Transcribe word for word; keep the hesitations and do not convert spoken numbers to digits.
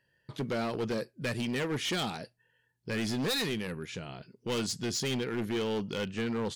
about with that that he never shot, that he's admitted he never shot, was the scene that revealed uh, General